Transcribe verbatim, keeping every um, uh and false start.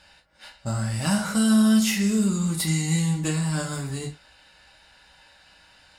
А я хочу тебя.